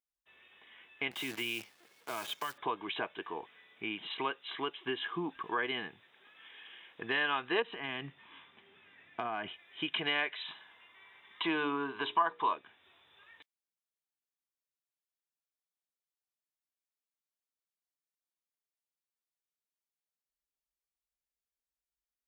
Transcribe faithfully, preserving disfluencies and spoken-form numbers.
into the uh, spark plug receptacle. He sli slips this hoop right in. And then on this end, uh, he connects to the spark plug.